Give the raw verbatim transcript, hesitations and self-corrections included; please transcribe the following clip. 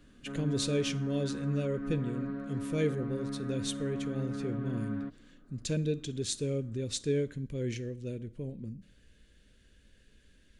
Which conversation was, in their opinion, unfavourable to their spirituality of mind, and tended to disturb the austere composure of their deportment.